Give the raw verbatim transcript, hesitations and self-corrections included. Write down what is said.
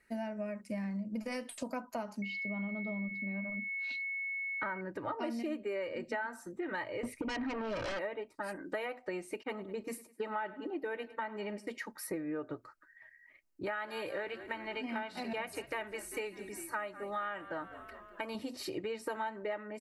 şeyler vardı yani. Bir de tokat da atmıştı bana, onu da unutmuyorum. Anladım ama şey Annem diye e, Cansu değil mi? Eskiden hani e, öğretmen dayak da yesek hani bir disiplin vardı. Yine de öğretmenlerimizi çok seviyorduk. Yani öğretmenlere karşı evet. gerçekten bir sevgi, bir saygı vardı. Hani hiç bir zaman ben